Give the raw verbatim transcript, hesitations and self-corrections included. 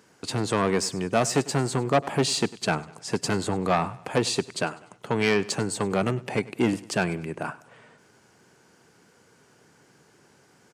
찬송하겠습니다. 새 찬송가 팔십 장, 새 찬송가 팔십 장, 통일 찬송가는 백일 장입니다.